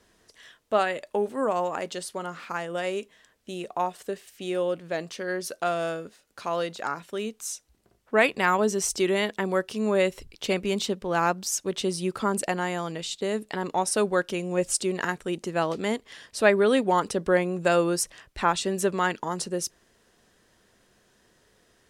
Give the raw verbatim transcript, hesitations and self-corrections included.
But overall, I just want to highlight the off-the-field ventures of college athletes. Right now, as a student, I'm working with Championship Labs, which is UConn's N I L initiative, and I'm also working with student-athlete development. So I really want to bring those passions of mine onto this